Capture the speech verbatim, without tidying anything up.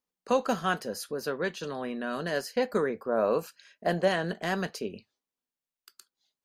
Pocahontas was originally known as Hickory Grove and then Amity.